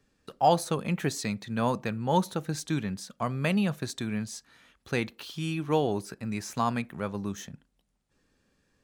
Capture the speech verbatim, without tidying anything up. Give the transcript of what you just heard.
It's also interesting to note that most of his students, or many of his students, played key roles in the Islamic Revolution.